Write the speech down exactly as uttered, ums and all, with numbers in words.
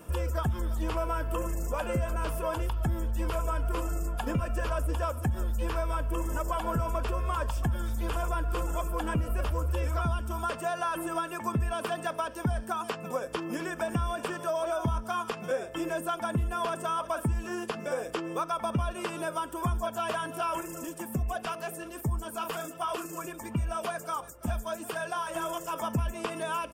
Africa, mm, you want to. Valiana Sony, mm, you want to. Nima jealousy jobs, mm, you want to. Napamulomo too much, mm, you want to. Wafuna nize putika. Watu majealousy wani kumbira senja bativeka. We, nilibe na onchito olo waka. Be, inesanga nina washa hapa sili. Be, waka papali ine vantu wangota yantawi. Nichifuko chake sinifuna za fempawi. Kulimpikila wake up, therefore is a liar. Waka papali ine